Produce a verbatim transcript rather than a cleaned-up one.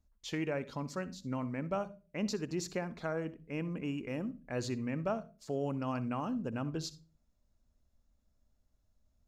two-day conference, non-member. Enter the discount code M E M, as in member, four nine nine, the numbers